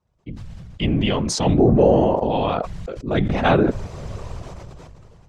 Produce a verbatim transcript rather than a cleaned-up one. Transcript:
in the ensemble more, or like had